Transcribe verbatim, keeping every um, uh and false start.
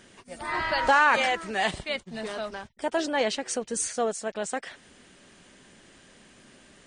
Super, tak. Świetne. Świetne są. Katarzyna Jasiak, sołtys Sołectwa Klasak.